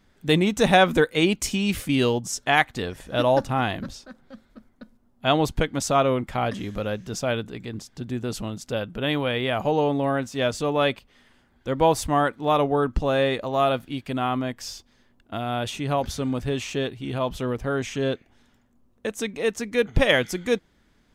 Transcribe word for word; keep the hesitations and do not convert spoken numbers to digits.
They need to have their AT fields active at all times. I almost picked Masato and Kaji, but I decided against to do this one instead. But anyway, yeah, Holo and Lawrence, yeah. So like, they're both smart. A lot of wordplay, a lot of economics. Uh, she helps him with his shit. He helps her with her shit. It's a it's a good pair. It's a good.